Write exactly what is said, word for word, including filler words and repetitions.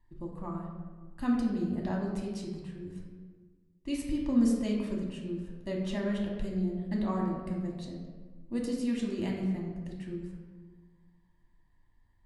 People cry, "Come to me, and I will teach you the truth." These people mistake for the truth their cherished opinion and ardent conviction, which is usually anything but the truth.